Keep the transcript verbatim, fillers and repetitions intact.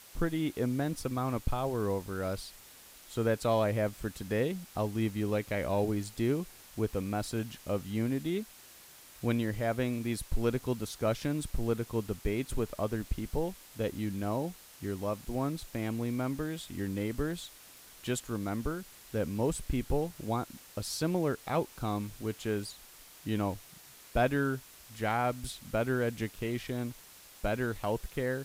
pretty immense amount of power over us. So that's all I have for today. I'll leave you like I always do with a message of unity. When you're having these political discussions, political debates with other people that you know, your loved ones, family members, your neighbors, just remember that most people want a similar outcome, which is, you know, better jobs, better education, better health care,